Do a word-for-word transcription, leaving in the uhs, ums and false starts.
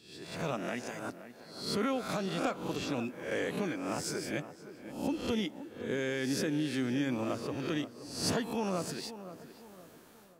力になりたいな、それを感じた今年の、えー、去年の夏ですね。本当に、えー、にせんにじゅうにねんの夏は本当に最高の夏でした。